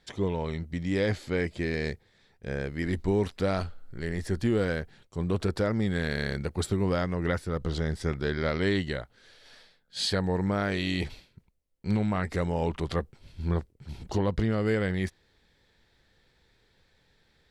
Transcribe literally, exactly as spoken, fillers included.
in P D F che eh, vi riporta le iniziative condotte a termine da questo governo grazie alla presenza della Lega. Siamo ormai, non manca molto, tra, con la primavera inizia